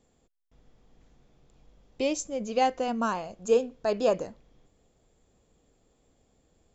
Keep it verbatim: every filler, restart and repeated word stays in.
песня девятое мая день победы